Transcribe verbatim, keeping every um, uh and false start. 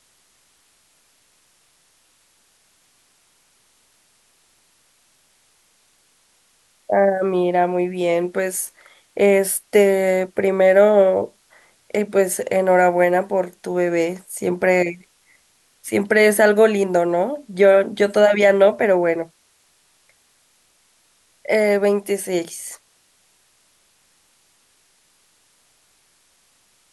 Ah, mira, muy bien. Pues, este, primero, eh, pues enhorabuena por tu bebé. Siempre, siempre es algo lindo, ¿no? Yo, yo todavía no, pero bueno. Eh, veintiséis.